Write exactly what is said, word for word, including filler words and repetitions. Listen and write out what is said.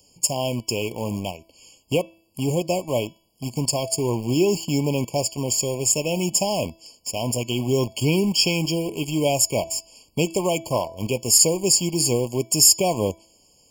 time, day, or night. Yep, you heard that right. You can talk to a real human in customer service at any time. Sounds like a real game changer if you ask us. Make the right call and get the service you deserve with Discover.